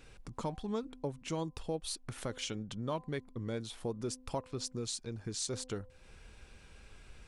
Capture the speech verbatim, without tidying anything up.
The compliment of John Thorpe's affection did not make amends for this thoughtlessness in his sister.